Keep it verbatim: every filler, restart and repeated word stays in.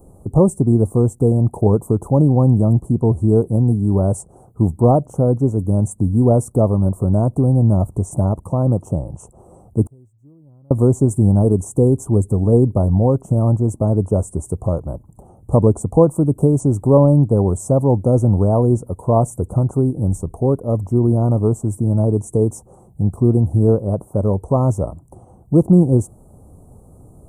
Supposed to be the first day in court for twenty-one young people here in the U S who've brought charges against the U S government for not doing enough to stop climate change. The case Juliana versus the United States was delayed by more challenges by the Justice Department. Public support for the case is growing. There were several dozen rallies across the country in support of Juliana versus the United States, including here at Federal Plaza. With me is